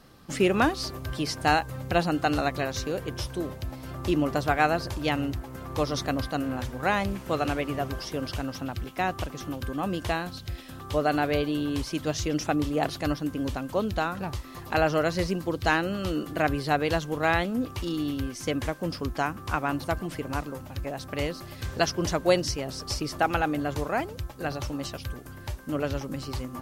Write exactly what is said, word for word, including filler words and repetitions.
Firmes, qui està presentant la declaració ets tu. I moltes vegades hi ha coses que no estan en l'esborrany, poden haver-hi deduccions que no s'han aplicat perquè són autonòmiques, poden haver-hi situacions familiars que no s'han tingut en compte. Clar. Aleshores és important revisar bé l'esborrany i sempre consultar abans de confirmar-lo, perquè després les conseqüències, si està malament l'esborrany, les assumeixes tu, no les assumeixis ell.